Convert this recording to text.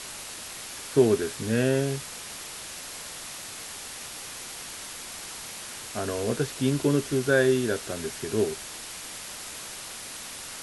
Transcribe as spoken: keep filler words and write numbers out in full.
そうですね。あの、私、銀行の駐在だったんですけど、